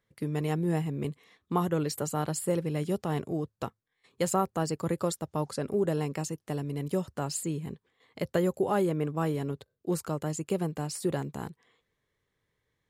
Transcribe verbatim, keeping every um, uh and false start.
kymmeniä myöhemmin mahdollista saada selville jotain uutta, ja saattaisiko rikostapauksen uudelleen käsitteleminen johtaa siihen, että joku aiemmin vaiennut uskaltaisi keventää sydäntään